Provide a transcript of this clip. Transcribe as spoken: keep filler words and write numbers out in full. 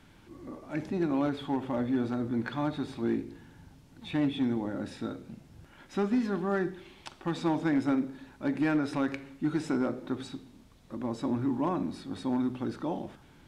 I think in the last four or five years I've been consciously changing the way I sit. So these are very personal things, and again, it's like you could say that about someone who runs or someone who plays golf.